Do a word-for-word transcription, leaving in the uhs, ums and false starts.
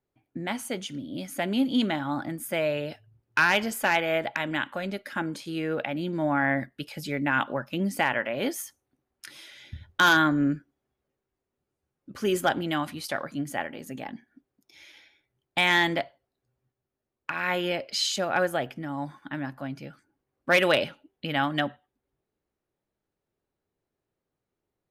message me, send me an email and say, I decided I'm not going to come to you anymore because you're not working Saturdays. Um, please let me know if you start working Saturdays again. And I show, I was like, no, I'm not going to. Right away, you know, nope.